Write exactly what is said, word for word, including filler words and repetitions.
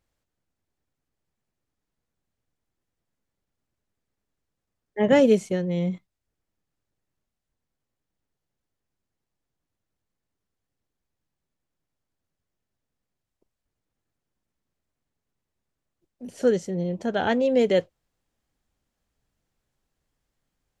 長いですよね。そうですよね。ただアニメで、